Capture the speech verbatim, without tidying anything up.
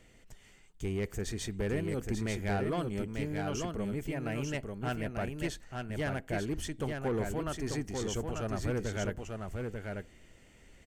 Και η έκθεση συμπεραίνει ότι μεγαλώνει ο κίνδυνος η προμήθεια να είναι ανεπαρκής για να καλύψει τον κολοφόνα της ζήτησης, όπως αναφέρεται χαρακτηριστικά.